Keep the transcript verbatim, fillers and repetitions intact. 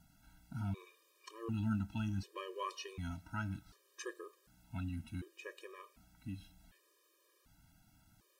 Um, I learned to play this by watching uh, Private Tricker on YouTube. Check him out. Peace.